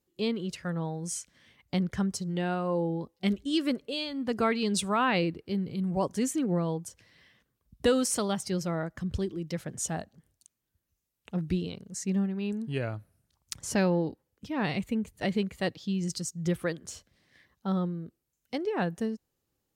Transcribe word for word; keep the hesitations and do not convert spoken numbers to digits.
in Eternals and come to know, and even in the Guardians ride in, in Walt Disney World, those Celestials are a completely different set of beings. You know what I mean? Yeah. So yeah, I think I think that he's just different. Um, and yeah, the